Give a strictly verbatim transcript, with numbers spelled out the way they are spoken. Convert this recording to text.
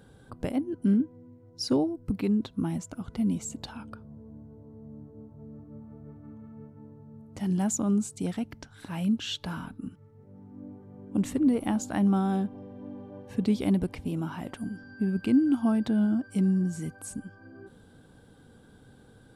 beenden, so beginnt meist auch der nächste Tag. Dann lass uns direkt reinstarten und finde erst einmal für dich eine bequeme Haltung. Wir beginnen heute im Sitzen.